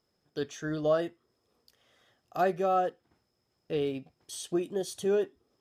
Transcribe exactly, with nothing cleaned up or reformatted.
the True Light. I got a sweetness to it